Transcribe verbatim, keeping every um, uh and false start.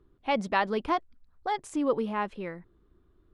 Heads badly cut. Let's see what we have here.